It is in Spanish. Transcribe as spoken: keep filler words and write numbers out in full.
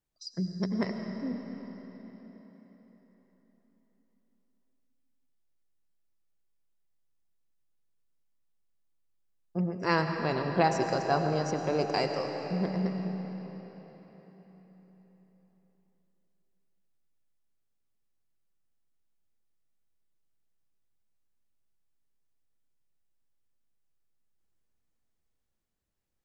Ujú. Ah, bueno, un clásico. A Estados Unidos siempre le cae todo.